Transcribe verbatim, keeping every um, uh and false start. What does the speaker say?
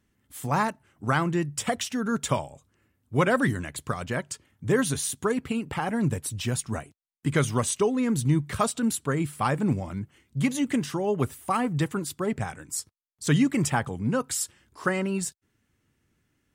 Flat, rounded, textured, or tall. Whatever your next project, there's a spray paint pattern that's just right. Because Rust-Oleum's new Custom Spray five in one gives you control with five different spray patterns. So you can tackle nooks, crannies,